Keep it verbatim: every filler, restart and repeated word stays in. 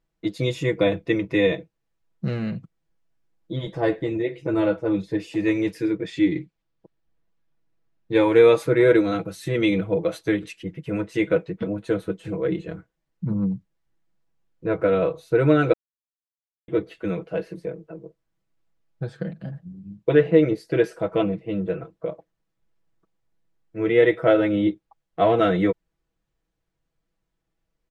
いち、にしゅうかんやってみて、うん。いい体験できたなら多分それ自然に続くし、じゃあ俺はそれよりもなんかスイミングの方がストレッチ効いて気持ちいいかって言ってもちろんそっちの方がいいじゃん。うん。だから、それもなんか聞くのが大切やね、多分。こ確かにね。こで変にストレスかかんない変じゃん、なんか。無理やり体に合わないよ